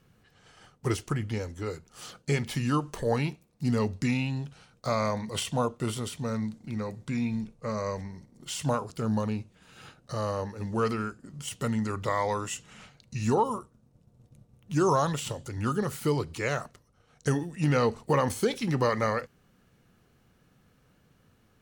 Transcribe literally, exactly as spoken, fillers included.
but it's pretty damn good. And to your point, you know, being um, a smart businessman, you know, being um, smart with their money um, and where they're spending their dollars, you're you're onto something. You're going to fill a gap. And, you know, what I'm thinking about now,